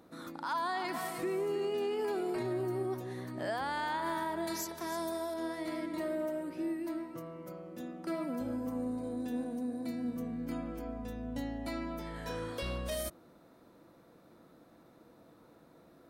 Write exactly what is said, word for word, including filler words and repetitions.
I feel that as I know you go on.